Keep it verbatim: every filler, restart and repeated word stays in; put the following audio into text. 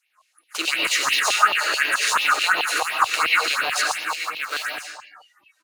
Ti